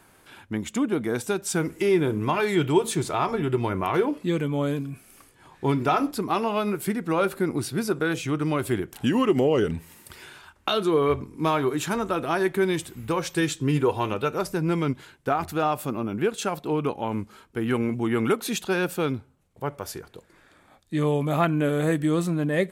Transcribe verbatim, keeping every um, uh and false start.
Meine Studiogäste zum einen Mario Jodotius Amel, Jude Moi Mario. Jude Moin. Und dann zum anderen Philipp Läufken aus Wisseberg, Jude Moi Philipp. Jude Moin. Also Mario, ich habe halt angekündigt, da steht mir doch einer. Das ist nicht nur ein Dartwerfen an der Wirtschaft oder um bei jungen, bei jungen Lüxig treffen. Was passiert da? Jo, wir haben äh, bei uns in den Eck